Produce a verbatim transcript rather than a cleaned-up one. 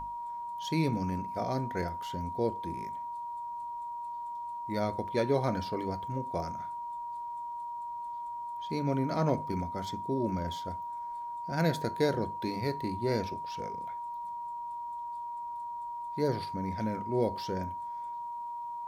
Simonin ja Andreaksen kotiin. Jaakob ja Johannes olivat mukana. Simonin anoppi makasi kuumeessa ja hänestä kerrottiin heti Jeesukselle. Jeesus meni hänen luokseen,